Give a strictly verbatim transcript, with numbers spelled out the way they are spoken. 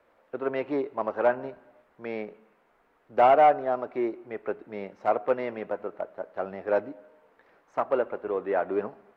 එතකොට මේකේ මම කරන්නේ මේ ධාරා නියාමකයේ මේ මේ සර්පණය මේ පැත්තට චලනය කරද්දී සපල ප්‍රතිරෝධය අඩු වෙනවා.